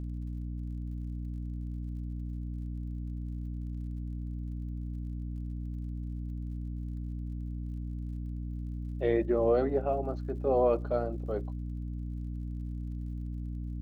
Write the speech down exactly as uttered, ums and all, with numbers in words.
Eh, yo he viajado más que todo acá dentro de